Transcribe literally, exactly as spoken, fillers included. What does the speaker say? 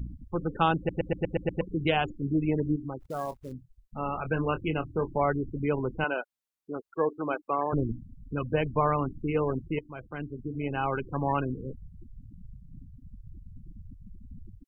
put the content to guests and do the interviews myself. And uh, I've been lucky enough so far just to be able to kind of, you know, scroll through my phone and, you know, beg, borrow, and steal and see if my friends will give me an hour to come on and